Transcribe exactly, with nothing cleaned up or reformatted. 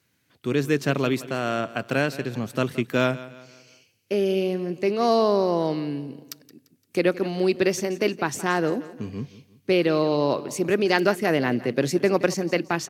¿Tú eres de echar la vista atrás? ¿Eres nostálgica? Eh, tengo, creo que muy presente el pasado, uh-huh. pero siempre mirando hacia adelante. Pero sí tengo presente el pasado.